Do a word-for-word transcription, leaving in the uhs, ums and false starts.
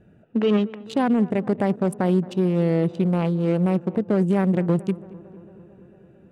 Bine, și anul trecut ai fost aici și mi-ai, mi-ai făcut o zi, am îndrăgostit